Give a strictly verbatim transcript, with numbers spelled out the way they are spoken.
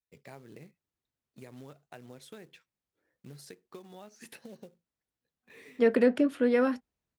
impecable y almuerzo hecho. No sé cómo hace. Yo creo que influye bastante